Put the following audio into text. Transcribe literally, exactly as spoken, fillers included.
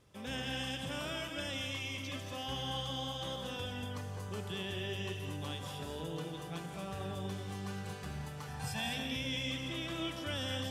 Met her aged father, who did my soul confound, saying,